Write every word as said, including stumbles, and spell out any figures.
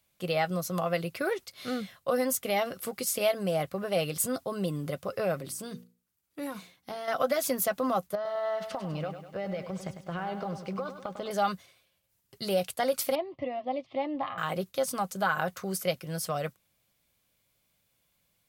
skrev noe som var veldig kult. Mm. Og hun skrev fokuser mer på bevegelsen og mindre på øvelsen. Ja. Eh, og det synes jeg på en måte fanger opp det konseptet her ganske godt. At det liksom, lek deg litt frem, prøv deg litt frem. Det er ikke sånn at det er to streker under svaret.